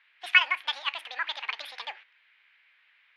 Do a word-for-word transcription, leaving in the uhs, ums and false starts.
His pilot notes that he appears to be more creative about the things he can do.